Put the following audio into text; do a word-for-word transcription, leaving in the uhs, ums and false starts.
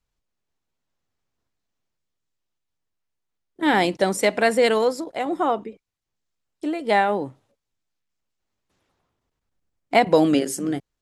Ah, então se é prazeroso, é um hobby. Que legal. É bom mesmo, né?